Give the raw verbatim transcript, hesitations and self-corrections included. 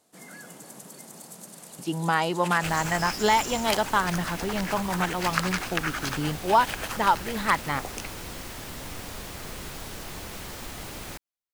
จริงไหม? ประมาณนั้นน่ะนะ และยังไงก็ตามนะคะ ก็ยังต้องระมัดระวังเรื่องโควิดอยู่ดี เพราะว่าดาวพฤหัสน่ะ